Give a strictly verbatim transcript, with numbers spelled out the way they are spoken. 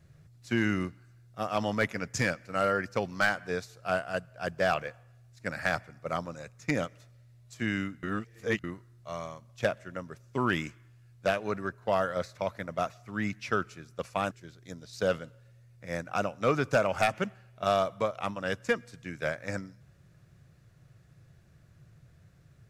to, uh, I'm going to make an attempt, and I already told Matt this, I, I, I doubt it, it's going to happen, but I'm going to attempt to do uh, chapter number three. That would require us talking about three churches, the five churches in the seven, and I don't know that that'll happen, uh, but I'm going to attempt to do that. And